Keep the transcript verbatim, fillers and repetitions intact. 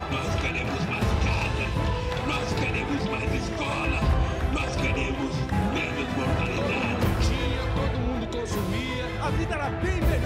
Nós queremos mais casa, nós queremos mais escola, nós queremos menos mortalidade. Todo mundo consumia, a vida era bem melhor.